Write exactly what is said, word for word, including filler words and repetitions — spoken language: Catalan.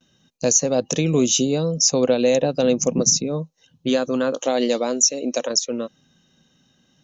La seva trilogia sobre l'era de la informació li ha donat rellevància internacional.